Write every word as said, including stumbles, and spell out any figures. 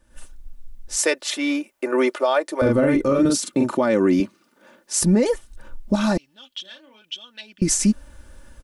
said she in reply to my very earnest inquiry. Smith? Why, not General John A B C?